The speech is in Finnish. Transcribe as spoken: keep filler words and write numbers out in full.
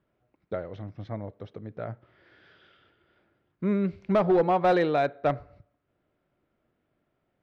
Tai osaanko sanoa tuosta mitään. Mm, mä huomaan välillä, että